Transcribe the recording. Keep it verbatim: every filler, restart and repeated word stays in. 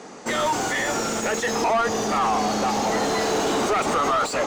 Go, man. Touch it hard. Oh, not hard. Thrust reverse it.